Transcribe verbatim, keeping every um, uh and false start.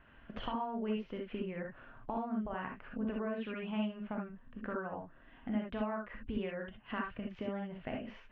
a tall-waisted figure, all in black, with a rosary hanging from the girdle, and a dark beard half concealing the face.